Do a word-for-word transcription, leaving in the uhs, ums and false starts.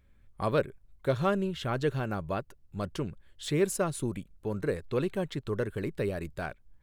அவர் கஹானி ஷாஜகானாபாத் மற்றும் ஷேர்சா சூரி போன்ற தொலைக்காட்சித் தொடர்களைத் தயாரித்தார்.